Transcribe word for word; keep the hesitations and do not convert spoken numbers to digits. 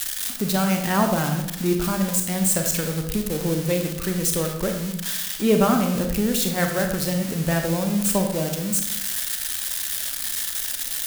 The giant Alban, the eponymous ancestor of the people who invaded prehistoric Britain, Eabani appears to have represented in Babylonian folk legends